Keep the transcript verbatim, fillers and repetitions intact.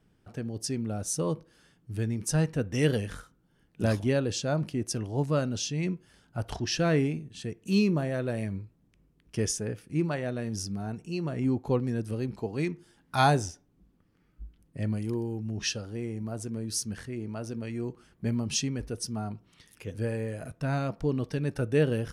אתם רוצים לעשות, ונמצא את הדרך להגיע לשם, כי אצל רוב האנשים, התחושה היא שאם היה להם כסף, אם היה להם זמן, אם היו כל מיני דברים קורים, אז הם היו מאושרים, אז הם היו שמחים, אז הם היו מממשים את עצמם. כן. ואתה פה נותן את הדרך